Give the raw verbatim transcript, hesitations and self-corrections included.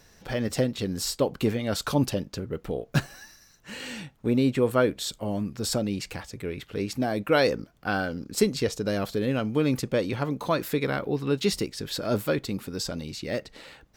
paying attention and stop giving us content to report. We need your votes on the Sunnies categories, please. Now, Graham, um, since yesterday afternoon, I'm willing to bet you haven't quite figured out all the logistics of, of voting for the Sunnies yet.